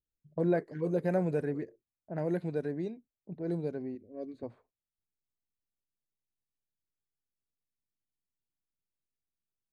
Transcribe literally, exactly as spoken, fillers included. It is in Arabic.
اقول لك اقول لك انا مدربين. انا اقول لك مدربين وانت تقول لي مدربين ونقعد نصفر.